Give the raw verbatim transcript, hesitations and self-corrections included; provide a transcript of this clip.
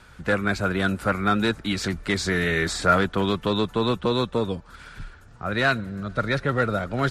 Terna es Adrián Fernández y es el que se sabe todo, todo, todo, todo, todo. Adrián, no te rías que es verdad. ¿Cómo